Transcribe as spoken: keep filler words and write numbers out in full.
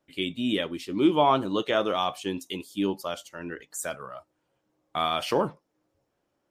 K D, yeah, we should move on and look at other options in Hield slash Turner, et cetera. Uh, sure.